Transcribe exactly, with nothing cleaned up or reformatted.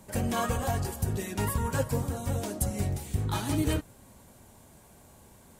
كنا لا جفت دي بفولكوتي